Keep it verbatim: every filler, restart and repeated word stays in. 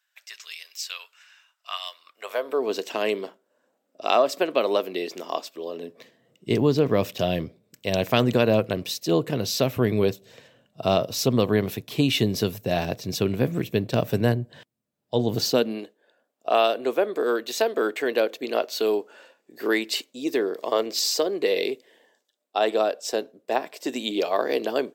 unexpectedly. And so um, November was a time, uh, I spent about eleven days in the hospital, and it, it was a rough time. And I finally got out, and I'm still kind of suffering with uh, some of the ramifications of that. And so November's been tough. And then all of a sudden, uh, November or December turned out to be not so great either. On Sunday, I got sent back to the E R, and now I'm